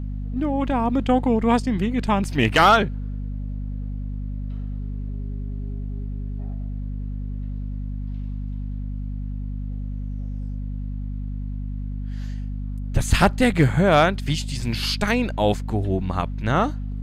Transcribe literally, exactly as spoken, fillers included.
No, der arme Doggo, du hast ihm wehgetan, ist mir egal. Das hat der gehört, wie ich diesen Stein aufgehoben habe, ne?